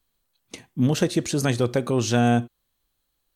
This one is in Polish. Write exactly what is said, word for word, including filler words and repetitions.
Muszę Ci przyznać do tego, że